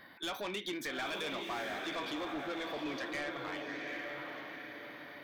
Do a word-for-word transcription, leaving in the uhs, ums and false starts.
แล้วคนที่กินเสร็จแล้วแล้วเดินออกไปอ่ะที่เขาคิดว่ากูเพื่อนไม่ครบมึงจะแก้ปัญหา